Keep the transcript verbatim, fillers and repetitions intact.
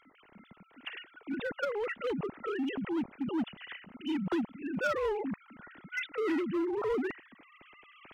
Для того, чтобы кто-нибудь дуть и быть здоровым, что люди уроды.